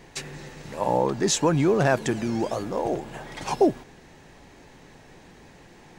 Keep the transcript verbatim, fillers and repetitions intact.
No, this one you'll have to do alone. Oh!